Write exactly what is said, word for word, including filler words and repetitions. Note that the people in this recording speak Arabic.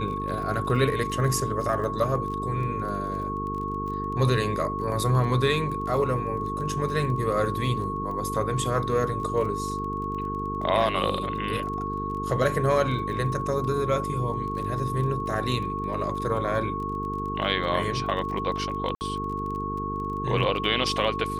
انا كل الالكترونيكس اللي بتعرض لها بتكون موديلنج، معظمها موديلنج، او لو ما بتكونش موديلنج بيبقى اردوينو، ما بستخدمش هاردويرنج خالص. اه انا يعني مم. خد بالك ان هو ال- اللي انت بتاخده ده دلوقتي هو م- الهدف منه التعليم ولا اكتر ولا اقل، ايوه آه، مش فاهم؟ حاجه برودكشن خالص. امم والاردوينو اشتغلت في